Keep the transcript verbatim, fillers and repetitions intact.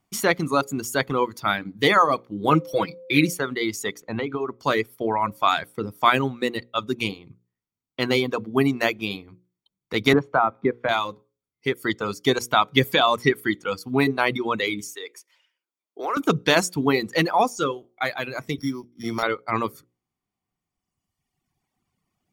seconds left in the second overtime. They are up one point, eighty-seven to eighty-six, and they go to play four on five for the final minute of the game, and they end up winning that game. They get a stop, get fouled, hit free throws, get a stop, get fouled, hit free throws, win ninety-one to eighty-six. One of the best wins. And also, I, I, I think you you might have, I don't know if